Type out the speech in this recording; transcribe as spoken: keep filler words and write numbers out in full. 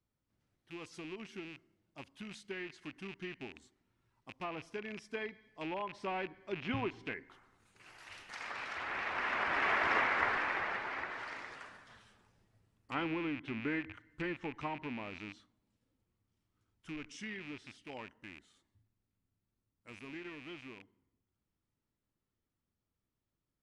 to a solution of two states for two peoples, a Palestinian state alongside a Jewish state. I'm willing to make painful compromises to achieve this historic peace. As the leader of Israel,